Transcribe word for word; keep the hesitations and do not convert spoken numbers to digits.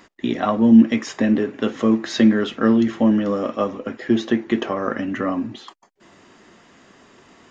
The album extended the folk singer's early formula of acoustic guitar and drums.